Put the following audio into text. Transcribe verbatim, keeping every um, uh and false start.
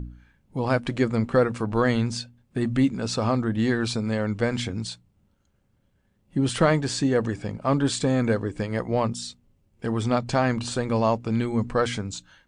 We'll have to give them credit for brains. They've beaten us a hundred years in their inventions." He was trying to see everything, understand everything, at once. There was not time to single out the new impressions